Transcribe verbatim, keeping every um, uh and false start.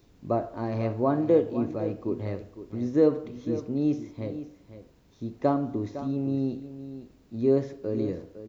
but I have wondered if I could have preserved his knees had he come to see me years earlier